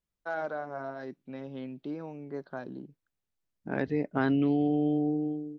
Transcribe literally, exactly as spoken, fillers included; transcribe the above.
आ रहा, इतने हिंट ही होंगे खाली। अरे अनु।